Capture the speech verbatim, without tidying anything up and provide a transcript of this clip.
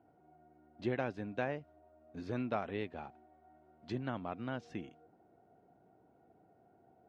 ਜਿਹੜਾ ਜ਼ਿੰਦਾ ਹੈ ਜ਼ਿੰਦਾ ਰਹੇਗਾ, ਜਿੰਨਾ ਮਰਨਾ ਸੀ।